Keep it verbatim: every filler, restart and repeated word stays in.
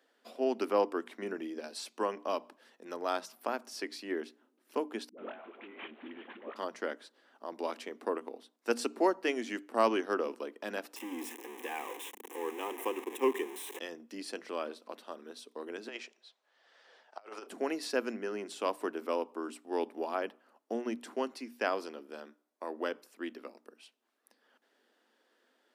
whole developer community that has sprung up in the last five to six years focused on contracts on blockchain protocols that support things you've probably heard of, like N F Ts and DAOs, or non-fungible tokens and decentralized autonomous organizations. Out of the twenty-seven million software developers worldwide, only twenty thousand of them are Web three developers.